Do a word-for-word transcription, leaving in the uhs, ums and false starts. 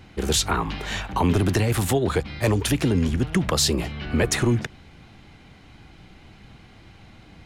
aan. Andere bedrijven volgen en ontwikkelen nieuwe toepassingen met groei.